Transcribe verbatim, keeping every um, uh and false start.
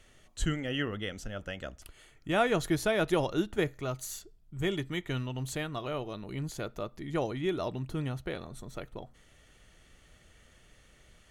tunga Eurogamesen helt enkelt. Ja, jag skulle säga att jag har utvecklats väldigt mycket under de senare åren och insett att jag gillar de tunga spelen som sagt var.